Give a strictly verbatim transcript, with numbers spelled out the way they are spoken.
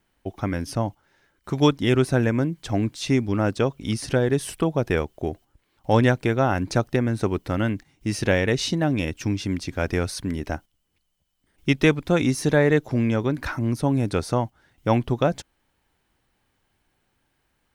하면서 그곳 예루살렘은 정치, 문화적 이스라엘의 수도가 되었고 언약궤가 안착되면서부터는 이스라엘의 신앙의 중심지가 되었습니다. 이때부터 이스라엘의 국력은 강성해져서 영토가